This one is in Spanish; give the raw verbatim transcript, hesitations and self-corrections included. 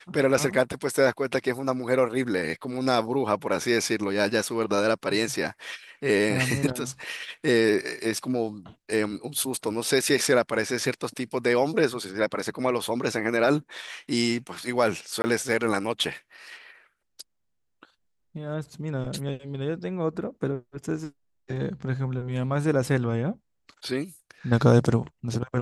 Pero al Ajá. acercarte, pues te das cuenta que es una mujer horrible, es como una bruja, por así decirlo, ya, ya su verdadera apariencia. Eh, Ah, entonces, mira. eh, es como eh, un susto. No sé si se le aparece a ciertos tipos de hombres o si se le aparece como a los hombres en general. Y pues igual, suele ser en la noche. Ya, es- mira, mira, mira, yo tengo otro, pero este es, eh, por ejemplo, mi mamá es de la selva, ¿ya? ¿Sí? De acá de Perú, de selva